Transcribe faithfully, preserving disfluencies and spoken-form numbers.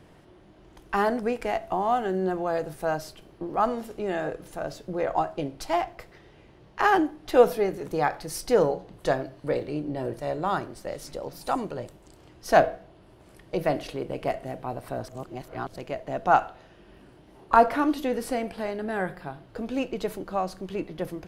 And we get on, and we're the first run, you know, first we're on, in tech, and two or three of the actors still don't really know their lines. They're still stumbling. So eventually they get there by the first one, they get there. But I come to do the same play in America. Completely different cast, completely different